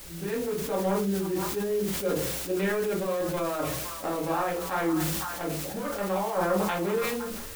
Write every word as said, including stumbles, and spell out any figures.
been with someone who's experienced the, the narrative of, uh, of I, I, I put an arm, I went in